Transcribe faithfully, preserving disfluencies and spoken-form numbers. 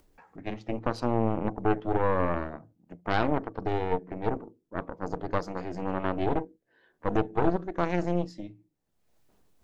Porque a gente tem que passar uma cobertura de primer para poder, primeiro, fazer a aplicação da resina na madeira, para depois aplicar a resina em si.